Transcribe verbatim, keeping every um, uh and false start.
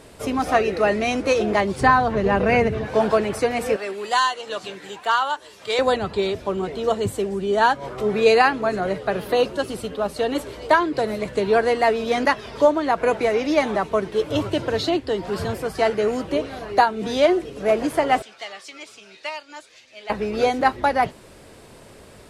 Hicimos habitualmente enganchados de la red con conexiones irregulares, lo que implicaba que, bueno, que por motivos de seguridad hubieran, bueno, desperfectos y situaciones tanto en el exterior de la vivienda como en la propia vivienda, porque este proyecto de inclusión social de U T E también realiza las instalaciones internas en las viviendas para